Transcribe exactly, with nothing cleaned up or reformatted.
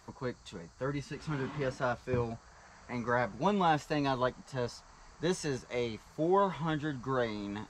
real quick to a thirty-six hundred P S I fill and grab one last thing I'd like to test. This is a four hundred grain